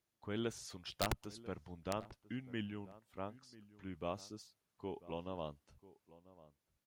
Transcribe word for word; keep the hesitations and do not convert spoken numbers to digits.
Quellas sun stattas per bundant ün milliun francs plü bassas co l'on avant.